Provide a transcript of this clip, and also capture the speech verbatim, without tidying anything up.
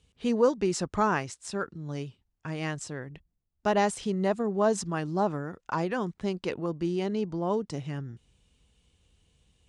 "He will be surprised, certainly," I answered. "But as he never was my lover, I don't think it will be any blow to him."